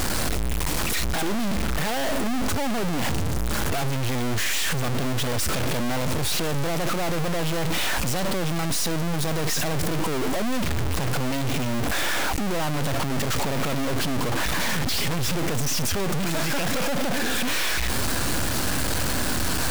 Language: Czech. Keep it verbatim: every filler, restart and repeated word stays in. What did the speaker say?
A umí, hele, umí to hodně. Já vím, že už vám to může leskrkem, ale prostě byla taková dohoda, že za to, že mám silný zadek s elektrikou oni, tak my jim uděláme takový trošku reklamní okýnko. Čekám si teďka zjistit, co o tom říká.